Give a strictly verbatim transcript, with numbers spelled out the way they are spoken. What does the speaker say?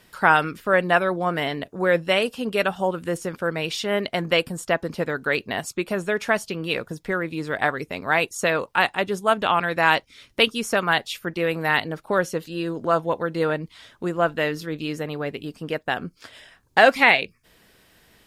crumb for another woman where they can get a hold of this information and they can step into their greatness because they're trusting you, because peer reviews are everything, right? So I, I just love to honor that. Thank you so much for doing that. And of course, if you love what we're doing, we love those reviews any way that you can get them. Okay.